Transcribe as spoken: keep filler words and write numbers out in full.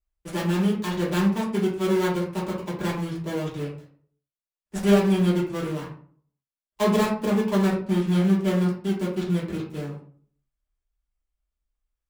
Znamený a že banka si vytvorila dostatok opravných položiek. Zjavne nevytvorila. Obraz trhu komerčných nehnuteľností totiž neprišiel.